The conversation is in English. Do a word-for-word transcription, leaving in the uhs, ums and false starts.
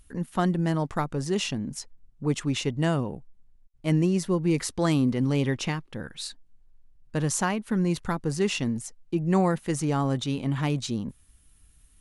fundamental propositions which we should know, and these will be explained in later chapters. But aside from these propositions, ignore physiology and hygiene.